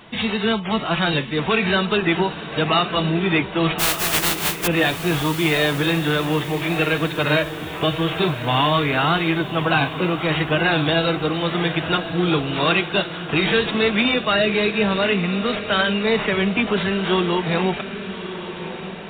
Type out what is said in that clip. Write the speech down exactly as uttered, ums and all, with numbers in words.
चीजें जो है बहुत आसान लगती है। फॉर एग्जाम्पल देखो, जब आप मूवी देखते हो उसका एक्ट्रेस जो भी है, विलन जो है वो स्मोकिंग कर रहा है, कुछ कर रहा है, तो आप सोचते हो वाह यार ये तो इतना बड़ा एक्टर हो कैसे कर रहा है, मैं अगर करूंगा तो मैं कितना कूल लगूंगा। और एक रिसर्च में भी ये पाया गया है कि हमारे हिंदुस्तान में सेवेंटी परसेंट जो लोग हैं वो